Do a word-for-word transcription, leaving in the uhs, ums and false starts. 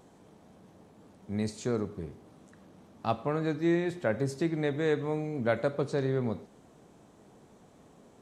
निश्चय रूपे आपण जदि स्टैटिस्टिक नेबे एवं डाटा पचारे मत